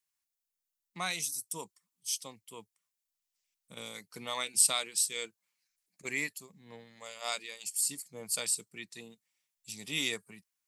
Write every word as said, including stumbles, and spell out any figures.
mais de topo, gestão de topo, uh, que não é necessário ser perito numa área em específico, não é necessário ser perito em engenharia, perito